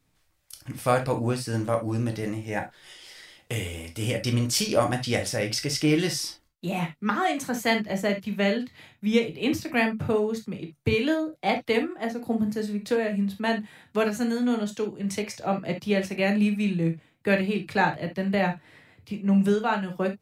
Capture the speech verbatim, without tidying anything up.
for et par uger siden var ude med denne her, øh, det her dementi om, at de altså ikke skal skilles. Ja, meget interessant, altså at de valgte via et Instagram-post med et billede af dem, altså kronprinsesse Victoria og hendes mand, hvor der så nedenunder stod en tekst om, at de altså gerne lige ville gøre det helt klart, at den der, de, nogle vedvarende rygter